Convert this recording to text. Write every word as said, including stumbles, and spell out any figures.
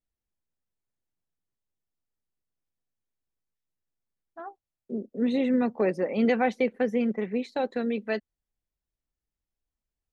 Não. Mas diz-me uma coisa, ainda vais ter que fazer entrevista ou o teu amigo vai.